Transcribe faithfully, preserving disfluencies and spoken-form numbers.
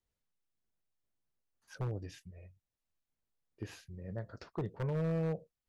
そうですね。ですね。なんか特にこの